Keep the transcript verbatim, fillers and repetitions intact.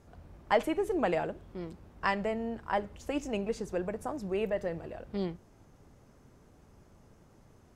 I'll say this in Malayalam mm. and then I'll say it in English as well, but it sounds way better in Malayalam. Mm.